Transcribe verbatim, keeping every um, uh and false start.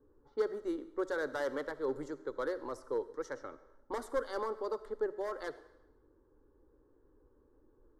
শিয়া ভীতি প্রচারের দায়ে মেটাকে অভিযুক্ত করে মস্কো প্রশাসন। মস্কোর এমন পদক্ষেপের পর এক